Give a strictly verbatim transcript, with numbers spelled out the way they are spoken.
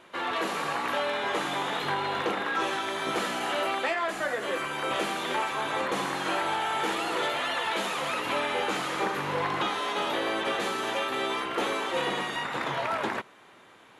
Leroy Ferguson.